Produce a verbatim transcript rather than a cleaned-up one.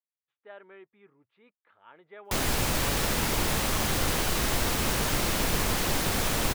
रस्त्यार मेळपी रुचीक खाण जेवण